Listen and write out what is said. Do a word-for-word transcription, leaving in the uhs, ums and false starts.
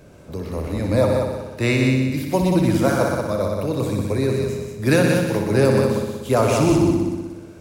doutor Jorginho Melo tem disponibilizado para todas as empresas grandes programas que ajudam